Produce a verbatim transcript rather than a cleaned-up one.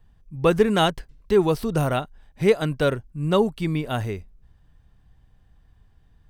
बद्रीनाथ ते वसुधारा हे अंतर नऊ किमी आहे.